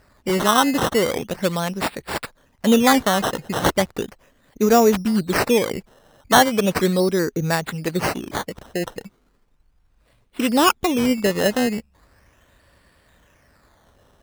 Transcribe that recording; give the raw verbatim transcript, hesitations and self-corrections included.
It is on the story, but her mind was fixed. And in life also, she suspected, it would always be the story, rather than its remoter imagined vicissitudes that served her. She did not believe that ever